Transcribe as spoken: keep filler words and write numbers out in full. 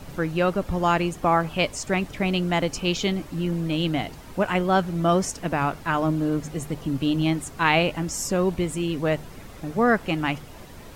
For yoga, Pilates, barre, HIIT, strength training, meditation, you name it. What I love most about Alo Moves is the convenience. I am so busy with my work and my